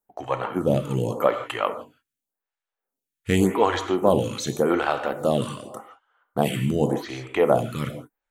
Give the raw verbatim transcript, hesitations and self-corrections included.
kuvana hyvää oloa kaikkialla. Heihin kohdistui valoa sekä ylhäältä että alhaalta, näihin muovisiin kevään karttiin.